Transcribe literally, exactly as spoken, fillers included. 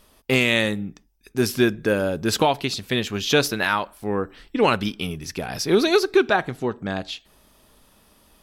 and this the the disqualification finish was just an out for, you don't want to beat any of these guys. It was it was a good back and forth match.